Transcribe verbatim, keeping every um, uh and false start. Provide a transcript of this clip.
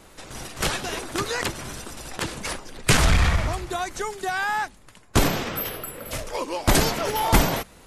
Thương nhất. Không đợi chúng đã.